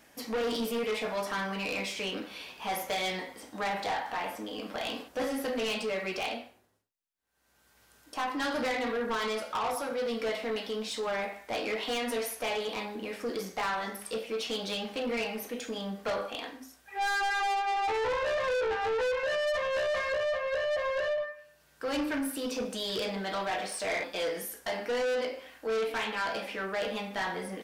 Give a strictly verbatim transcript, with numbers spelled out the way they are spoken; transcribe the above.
It's way easier to triple tongue when your Airstream has been revved up by singing and playing. This is something I do every day. Tap Knuckle Bear number one is also really good for making sure that your hands are steady and your flute is balanced if you're changing fingerings between both hands. Going from C to D in the middle register is a good way to find out if your right hand thumb isn't